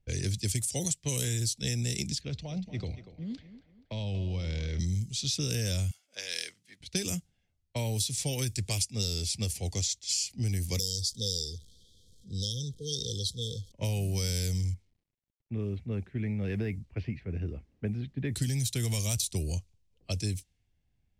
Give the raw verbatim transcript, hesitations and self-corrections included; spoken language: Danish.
Jeg, jeg fik frokost på øh, sådan en øh, indisk restaurant i går. Mm. Og øh, så sidder jeg, øh, vi bestiller, og så får jeg det bare sådan noget, sådan noget frokostmenu, hvor der er sådan noget naanbrød eller sådan noget. Og øh, noget, noget kylling, noget, jeg ved ikke præcis, hvad det hedder. Men det, det der kyllingestykker var ret store, og det